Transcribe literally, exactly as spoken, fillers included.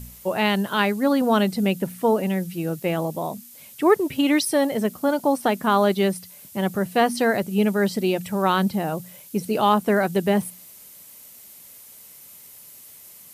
and I really wanted to make the full interview available. Jordan Peterson is a clinical psychologist and a professor at the University of Toronto. He's the author of the best